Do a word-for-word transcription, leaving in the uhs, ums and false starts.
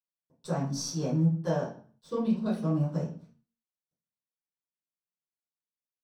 转衔的说明会，说明会。